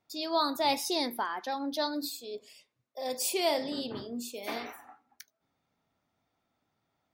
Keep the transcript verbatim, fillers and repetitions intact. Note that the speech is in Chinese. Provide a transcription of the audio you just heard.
希望在宪法中争取呃确立民权。